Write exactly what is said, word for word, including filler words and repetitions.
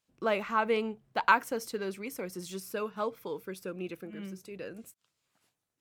like having the access to those resources is just so helpful for so many different groups mm. of students.